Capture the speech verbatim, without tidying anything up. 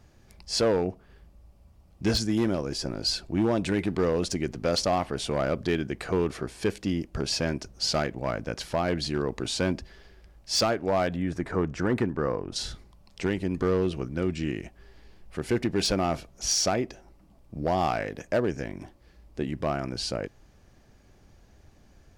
So this is the email they sent us. We want Drink It Bros to get the best offer, so I updated the code for fifty percent site-wide. That's fifty percent site-wide. Use the code Drinkin' Bros. Drinkin' Bros with no G. For fifty percent off site-wide. Everything that you buy on this site.